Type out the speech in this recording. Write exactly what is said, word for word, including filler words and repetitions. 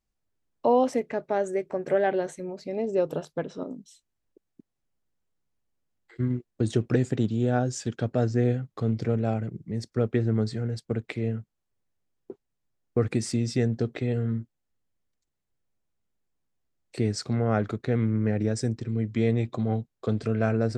o ser capaz de controlar las emociones de otras personas? Mm, Pues yo preferiría ser capaz de controlar mis propias emociones porque, porque sí siento que, mm, que es como algo que me haría sentir muy bien y como controlarlas